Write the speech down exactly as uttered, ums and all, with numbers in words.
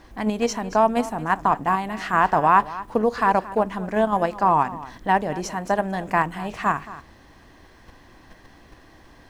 อันนี้ดิฉันก็ไม่สามารถตอบได้นะคะแต่ว่าคุณลูกค้ารบกวนทำเรื่องเอาไว้ก่อนแล้วเดี๋ยวดิฉันจะดำเนินการให้ค่ะ